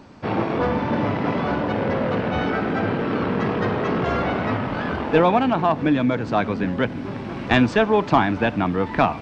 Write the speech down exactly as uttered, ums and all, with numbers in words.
There are one and a half million motorcycles in Britain, and several times that number of cars.